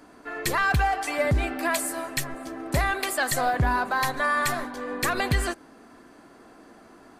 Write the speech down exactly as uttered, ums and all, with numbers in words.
Yeah, baby, any castle. Them is a soda banana.